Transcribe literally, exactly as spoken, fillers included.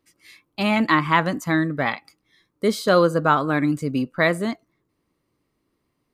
And I haven't turned back. This show is about learning to be present,